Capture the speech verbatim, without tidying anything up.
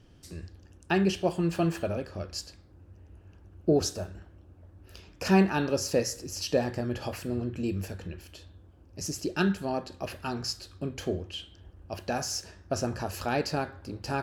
Eingesprochen von Frederik Holst. Ostern. Kein anderes Fest ist stärker mit Hoffnung und Leben verknüpft. Es ist die Antwort auf Angst und Tod, auf das, was am Karfreitag, dem Tag